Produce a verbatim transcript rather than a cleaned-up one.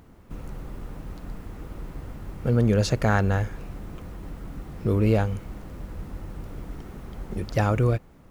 มันมันอยู่ราชการนะรู้หรือยังหยุดยาวด้วย